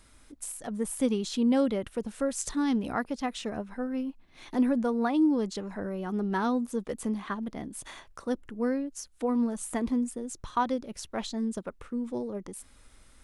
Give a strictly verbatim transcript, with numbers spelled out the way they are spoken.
of the city, she noted for the first time the architecture of Hurry and heard the language of Hurry on the mouths of its inhabitants, clipped words, formless sentences, potted expressions of approval or dis-